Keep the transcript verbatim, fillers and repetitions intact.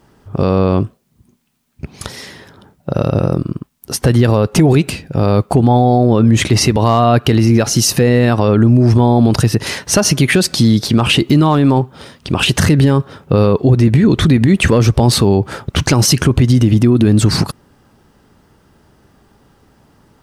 euh, euh, c'est-à-dire théorique, euh, comment muscler ses bras, quels exercices faire, euh, le mouvement, montrer ses... ça c'est quelque chose qui, qui marchait énormément, qui marchait très bien euh, au début, au tout début, tu vois, je pense au toute l'encyclopédie des vidéos de Enzo Fukara.